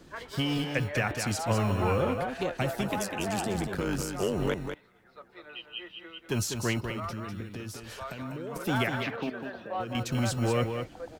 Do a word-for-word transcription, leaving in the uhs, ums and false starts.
he adapts his own work. Yeah. I think it's interesting because already than screenplay, but there's a more theatrical quality to his work.